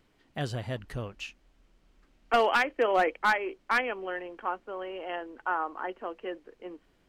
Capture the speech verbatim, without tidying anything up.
as a head coach? Oh, I feel like I, I am learning constantly, and um, I tell kids in